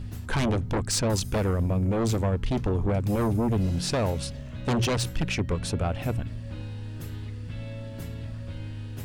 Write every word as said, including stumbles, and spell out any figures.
kind of book sells better among those of our people who have no root in themselves than just picture books about heaven?